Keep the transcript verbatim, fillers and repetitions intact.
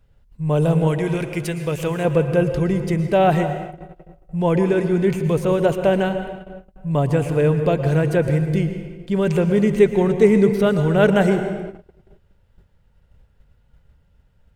मला modular kitchen बसवण्याबद्दल थोडी चिंता आहे. मॉड्युलर युनिट्स बसवत असताना माझ्या स्वयंपाकघराच्या भिंती किंवा जमिनीचे कोणतेही नुकसान होणार नाही.